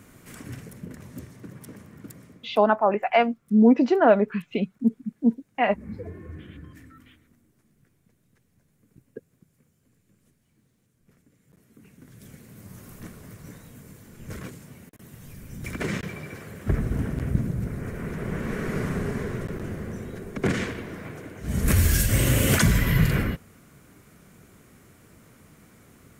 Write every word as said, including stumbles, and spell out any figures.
Show na Paulista é muito dinâmico, assim. É.